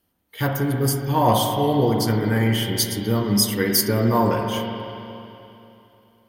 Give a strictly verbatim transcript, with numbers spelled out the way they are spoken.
Captains must pass formal examinations to demonstrate their knowledge.